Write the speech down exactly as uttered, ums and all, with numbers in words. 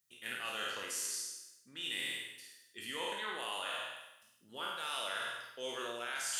in other places. Meaning, if you open your wallet, one dollar over the last